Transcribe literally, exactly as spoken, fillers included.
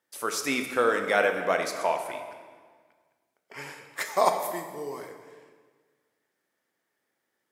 for Steve Kerr and got everybody's coffee. Coffee boy.